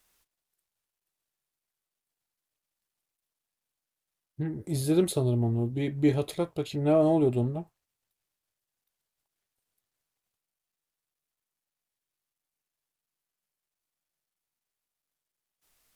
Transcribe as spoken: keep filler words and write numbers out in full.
Hı, izledim sanırım onu. Bir, bir hatırlat bakayım ne, ne oluyordu onda?